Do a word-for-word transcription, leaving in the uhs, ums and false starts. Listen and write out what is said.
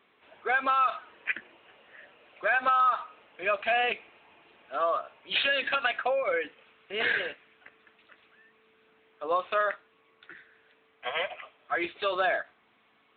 Grandma, Grandma, are you okay? Oh, you shouldn't cut my cord. Yeah. Hello, sir? Uh-huh. Are you still there?